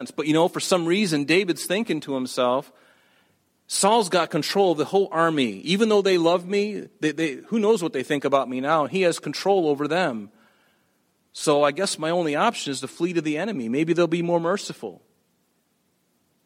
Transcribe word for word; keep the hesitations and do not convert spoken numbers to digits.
But you know, for some reason, David's thinking to himself, Saul's got control of the whole army. Even though they love me, they, they, who knows what they think about me now? He has control over them. So I guess my only option is to flee to the enemy. Maybe they'll be more merciful.